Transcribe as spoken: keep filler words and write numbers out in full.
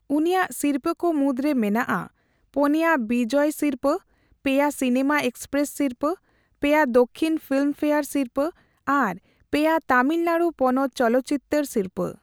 ᱩᱱᱤᱭᱟᱜ ᱥᱤᱨᱯᱟᱹ ᱠᱚ ᱢᱩᱫᱽᱨᱮ ᱢᱮᱱᱟᱜᱼᱟ ᱯᱳᱱᱭᱟ ᱵᱤᱡᱚᱭ ᱥᱤᱨᱯᱟᱹ, ᱯᱮᱭᱟ ᱥᱤᱱᱮᱢᱟ ᱮᱠᱥᱯᱨᱮᱥ ᱥᱤᱨᱯᱟᱹ, ᱯᱮᱭᱟ ᱫᱚᱠᱠᱷᱤᱱ ᱯᱷᱤᱞᱢ ᱯᱷᱮᱭᱟᱨ ᱥᱤᱨᱯᱟᱹ ᱟᱨ ᱯᱮᱭᱟ ᱛᱟᱢᱤᱞᱱᱟᱲᱩ ᱯᱚᱱᱚᱛ ᱪᱚᱞᱚᱛᱪᱤᱛᱟᱹᱨ ᱥᱤᱨᱯᱟᱹ ᱾